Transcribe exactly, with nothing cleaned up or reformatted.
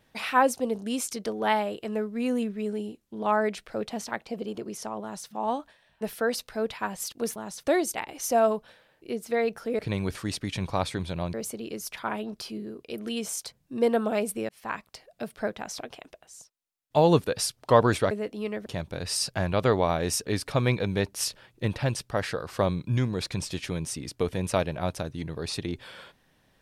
has been at least a delay in the really, really large protest activity that we saw last fall. The first protest was last Thursday. So it's very clear. Connecting with free speech in classrooms and on. University is trying to at least minimize the effect of protest on campus. All of this, Garber's rec- that the university campus and otherwise, is coming amidst intense pressure from numerous constituencies, both inside and outside the university.